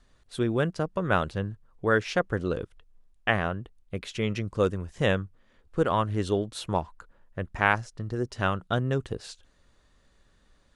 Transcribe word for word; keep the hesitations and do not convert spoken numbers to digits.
So he went up a mountain where a shepherd lived, and, exchanging clothing with him, put on his old smock, and passed into the town unnoticed.